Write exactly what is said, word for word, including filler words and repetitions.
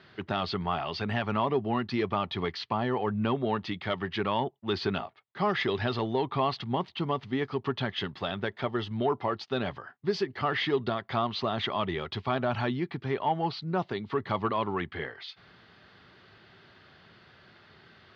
one hundred thousand miles and have an auto warranty about to expire or no warranty coverage at all? Listen up. CarShield has a low-cost month-to-month vehicle protection plan that covers more parts than ever. Visit carshield dot com slash audio to find out how you could pay almost nothing for covered auto repairs.